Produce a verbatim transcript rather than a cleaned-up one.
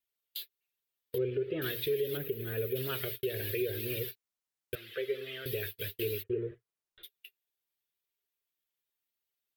Kun lutino acholi ma kingwalogi mwaka pyera aryo angec dong pe gingeo dek lakiri kilo.